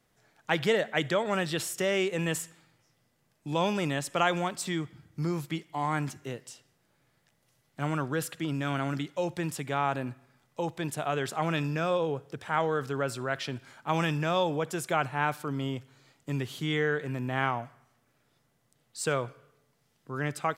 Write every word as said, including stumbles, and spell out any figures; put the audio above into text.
I get it. I don't want to just stay in this loneliness, but I want to move beyond it. And I want to risk being known. I want to be open to God and open to others. I want to know the power of the resurrection. I want to know, what does God have for me in the here, in the now. So we're going to talk